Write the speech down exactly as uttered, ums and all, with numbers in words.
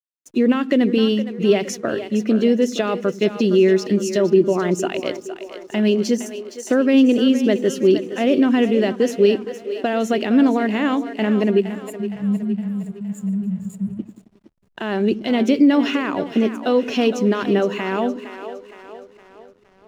You're not going to be the expert. You can do this job for fifty years and still be blindsided. I mean, just surveying an easement this week. I didn't know how to do that this week, but I was like, I'm going to learn how, and I'm going to be. Um, and I didn't know how, and it's okay to not know how.